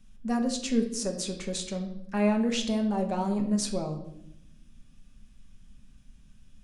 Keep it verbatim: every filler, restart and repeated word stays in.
"That is truth," said Sir Tristram. "I understand thy valiantness well."